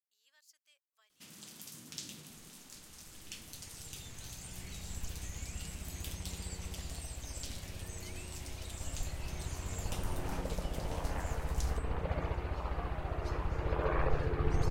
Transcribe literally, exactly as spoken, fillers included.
ഈ വർഷത്തെ വലിയ